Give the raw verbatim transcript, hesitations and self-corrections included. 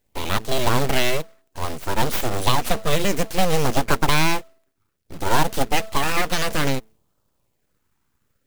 घरातली laundry conference सुरू जायच्या पयलीं धुतले न्ही म्हजे कपडे. दर खेपेक थळाव केला ताणें.